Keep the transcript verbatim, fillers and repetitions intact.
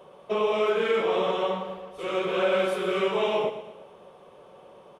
devant, se laisse devant.